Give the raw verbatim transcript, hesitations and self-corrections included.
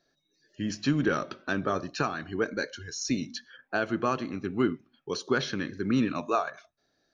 He stood up, and by the time he went back to his seat, everybody in the room was questioning the meaning of life.